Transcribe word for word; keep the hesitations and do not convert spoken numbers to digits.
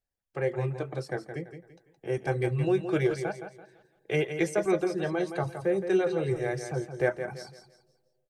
Pregunta para hacerte, eh, también muy curiosa. Eh, esta pregunta se llama el café de las realidades alternas.